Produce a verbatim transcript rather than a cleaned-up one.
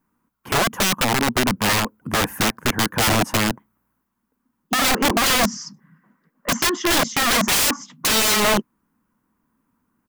Can you talk a little bit about the effect that her comments had? You know, it was, essentially, she was asked by